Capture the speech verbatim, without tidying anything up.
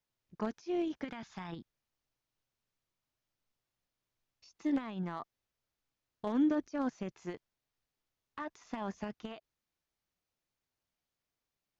ご注意ください。室内の温度調節、暑さを避け、